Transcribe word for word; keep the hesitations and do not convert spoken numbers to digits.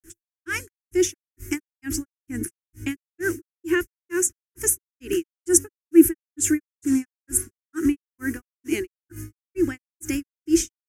I'm Fisher and Angela Kinsey, and here we have the cast Office Ladies. Just because we finished rewatching the Office does not mean we're going anywhere. Every Wednesday, we share